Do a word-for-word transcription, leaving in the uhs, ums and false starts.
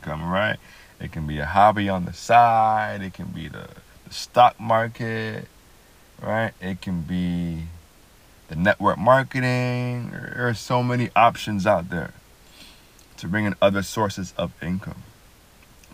income, right? It can be a hobby on the side. It can be the, the stock market, right? It can be the network marketing. There are so many options out there to bring in other sources of income.